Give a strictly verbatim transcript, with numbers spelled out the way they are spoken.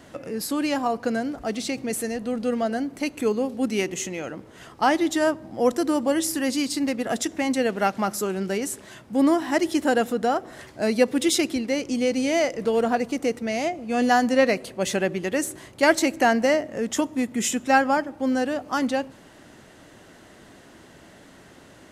Suriye halkının acı çekmesini durdurmanın tek yolu bu diye düşünüyorum. Ayrıca Orta Doğu barış süreci için de bir açık pencere bırakmak zorundayız. Bunu her iki tarafı da yapıcı şekilde ileriye doğru hareket etmeye yönlendirerek başarabiliriz. Gerçekten de çok büyük güçlükler var. Bunları ancak